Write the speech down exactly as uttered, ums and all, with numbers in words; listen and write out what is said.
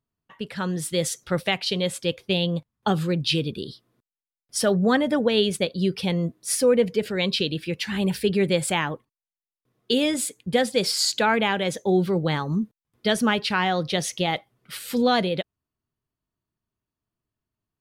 becomes this perfectionistic thing of rigidity. So one of the ways that you can sort of differentiate if you're trying to figure this out is, does this start out as overwhelm? Does my child just get flooded